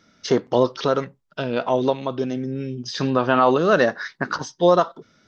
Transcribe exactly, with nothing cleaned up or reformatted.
şey balıkların e, avlanma döneminin dışında falan alıyorlar ya. Yani kasıtlı olarak